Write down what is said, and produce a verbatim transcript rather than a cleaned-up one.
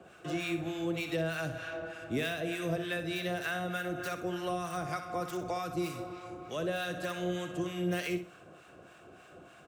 أجيبوا نداءه يا أيها الذين آمنوا اتقوا الله حق تقاته ولا تموتن إلا